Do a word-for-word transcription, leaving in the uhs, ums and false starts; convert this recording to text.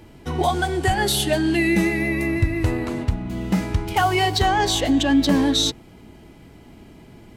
我们的旋律跳跃着，旋转着。